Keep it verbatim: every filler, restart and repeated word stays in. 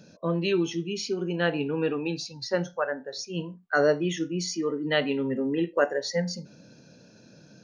on diu judici ordinari número mil cinc-cents quaranta-cinc, ha de dir judici ordinari número mil quatre-cents cinquanta.